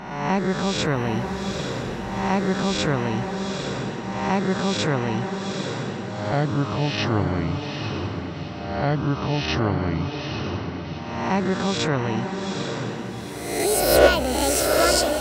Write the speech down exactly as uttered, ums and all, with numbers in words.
agriculturally, agriculturally, agriculturally, agriculturally, agriculturally, agriculturally.